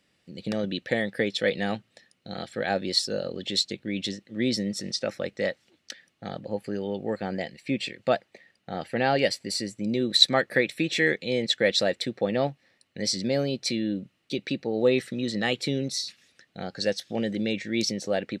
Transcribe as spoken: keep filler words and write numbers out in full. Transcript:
They can only be parent crates right now uh, for obvious uh, logistic reasons and stuff like that. Uh, but hopefully we'll work on that in the future. But uh, for now, yes, this is the new Smart Crate feature in Scratch Live two point oh. And this is mainly to get people away from using iTunes, because uh, that's one of the major reasons a lot of people